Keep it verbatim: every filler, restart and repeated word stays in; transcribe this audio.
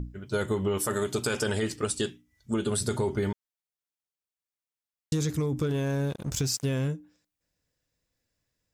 Kdyby to jako byl fakt, jako to, to je ten hit, prostě kvůli tomu si to koupím. Řeknu úplně přesně,